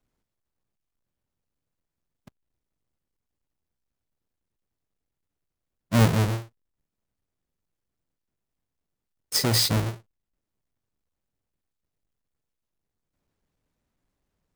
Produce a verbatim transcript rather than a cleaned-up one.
Mh-mh. Sì, sì.